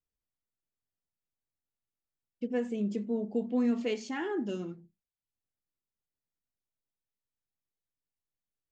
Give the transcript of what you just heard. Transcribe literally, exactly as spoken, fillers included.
Tipo assim, tipo, com o punho fechado?